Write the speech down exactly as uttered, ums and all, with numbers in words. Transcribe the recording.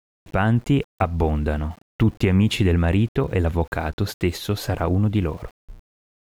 partecipanti abbondano, tutti amici del marito e l'avvocato stesso sarà uno di loro.